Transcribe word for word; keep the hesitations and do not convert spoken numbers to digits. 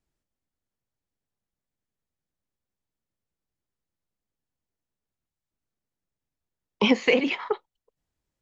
¿En serio?